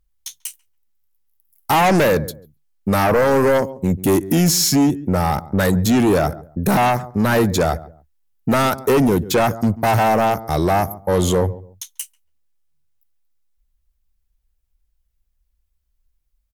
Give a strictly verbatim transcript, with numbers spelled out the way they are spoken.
Ahmed na-arọ nrọ nke isi na Naịjirịa gaa Niger na-enyocha mpaghara ala ọzọ.